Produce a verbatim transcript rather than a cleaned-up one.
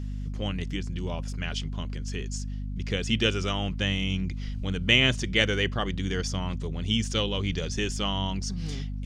the point if he doesn't do all the Smashing Pumpkins hits, because he does his own thing. When the band's together, they probably do their songs, but when he's solo, he does his songs. Mm-hmm.